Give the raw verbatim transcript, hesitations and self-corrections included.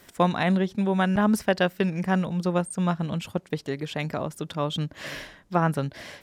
Plattform einrichten, wo man Namensvetter finden kann, um sowas zu machen und Schrottwichtelgeschenke auszutauschen. Wahnsinn.